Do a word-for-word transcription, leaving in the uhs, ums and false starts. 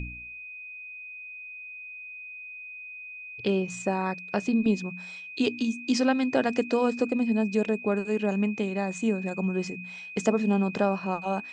Exacto, así mismo. Y, y, y solamente ahora que todo esto que mencionas yo recuerdo y realmente era así, o sea, como dices, esta persona no trabajaba,